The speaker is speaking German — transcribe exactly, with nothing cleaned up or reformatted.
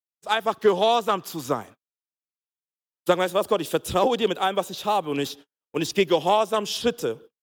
einfach gehorsam zu sein. Sagen, weißt du was, Gott, ich vertraue dir mit allem, was ich habe und ich, und ich gehe gehorsam Schritte